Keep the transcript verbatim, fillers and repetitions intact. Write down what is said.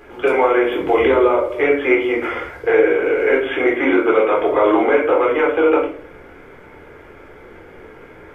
Δεν μου αρέσει πολύ, αλλά έτσι, έχει, ε, έτσι συνηθίζεται να τα αποκαλούμε. Τα βαριά αυθαίρετα